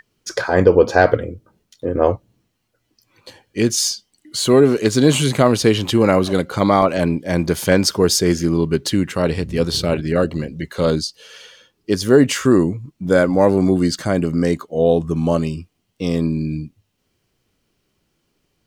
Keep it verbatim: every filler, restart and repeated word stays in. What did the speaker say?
it's kind of what's happening, you know? It's sort of, it's an interesting conversation too. And I was going to come out and, and defend Scorsese a little bit too, try to hit the other side of the argument, because it's very true that Marvel movies kind of make all the money in